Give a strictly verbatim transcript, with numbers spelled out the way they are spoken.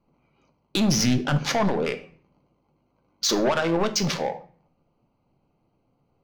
easy and fun way. So what are you waiting for?